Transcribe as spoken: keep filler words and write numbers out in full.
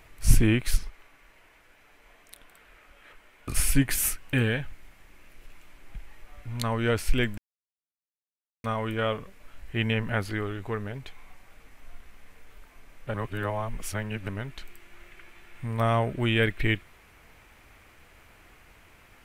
six, six A. Now we are select. Now we are rename as your requirement. And okay, I'm saying implement. Now we are create